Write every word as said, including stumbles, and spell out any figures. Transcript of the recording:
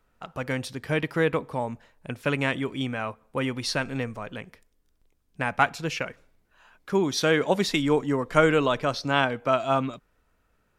by going to dakota career dot com and filling out your email, where you'll be sent an invite link. Now back to the show. Cool. So obviously you're you're a coder like us now, but um,